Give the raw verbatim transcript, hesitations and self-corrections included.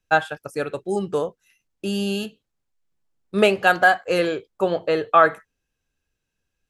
hasta cierto punto, y me encanta el, como el arc